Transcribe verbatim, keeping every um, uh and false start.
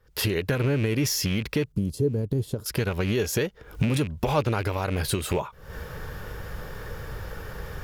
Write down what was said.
Theatre میں میری set کے پیچھے بیٹھے شخص کے رویے سے مجھے بہت ناگوار محسوس ہوا۔